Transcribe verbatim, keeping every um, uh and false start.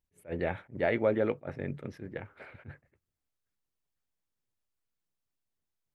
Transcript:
Está ya, ya igual ya lo pasé, entonces ya.